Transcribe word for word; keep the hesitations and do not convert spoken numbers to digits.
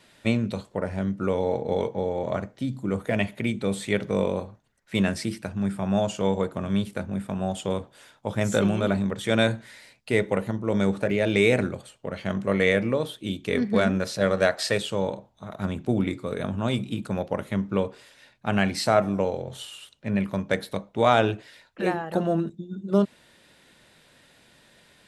documentos, por ejemplo, o, o artículos que han escrito ciertos financistas muy famosos o economistas muy famosos o gente del mundo de las Sí. inversiones que, por ejemplo, me gustaría leerlos, por ejemplo, leerlos y que puedan Ujú. de ser de acceso a, a mi público, digamos, ¿no? Y, y como, por ejemplo, analizarlos en el contexto actual, eh, Claro. como no